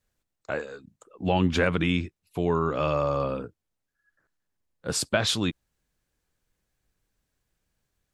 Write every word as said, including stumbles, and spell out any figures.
uh, longevity for uh, especially